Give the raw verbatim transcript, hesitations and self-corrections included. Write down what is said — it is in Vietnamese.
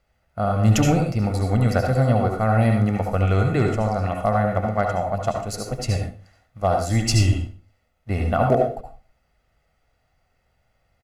À, nhìn chung ấy, thì mặc dù có nhiều giả thuyết khác nhau về pha rem nhưng mà phần lớn đều cho rằng là pha rem đóng một vai trò quan trọng cho sự phát triển và duy trì để não bộ